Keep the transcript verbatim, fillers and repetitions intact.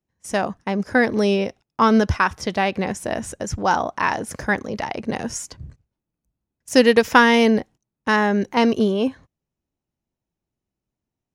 So I'm currently on the path to diagnosis as well as currently diagnosed. So to define um, M E,